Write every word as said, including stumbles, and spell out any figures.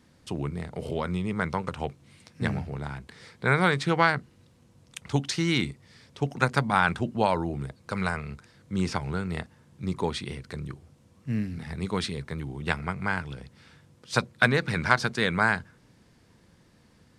ศูนย์เนี่ยโอ้โหอันนี้นี่มันต้องกระทบอย่างมโหฬารดังนั้นตอนนี้เชื่อว่าทุกที่ทุกรัฐบาลทุกวอลลุ่มเนี่ยกำลังมีสองเรื่องเนี้ย negotiate กันอยู่นะฮะ negotiate กันอยู่อย่างมากๆเลยอันนี้เห็นภาพชัดเจนว่า